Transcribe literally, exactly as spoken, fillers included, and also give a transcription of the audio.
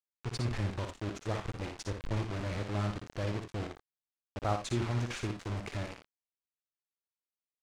put and pinned our troops rapidly to the point where they had landed the day before, about two hundred feet from the quay.